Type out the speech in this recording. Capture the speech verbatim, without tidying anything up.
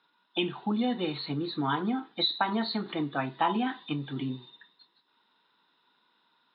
En julio de ese mismo año, España se enfrentó a Italia en Turín.